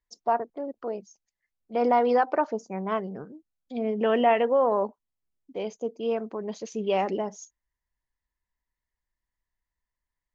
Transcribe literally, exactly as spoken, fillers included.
parte, pues, de la vida profesional, ¿no? A lo largo de este tiempo, no sé si ya las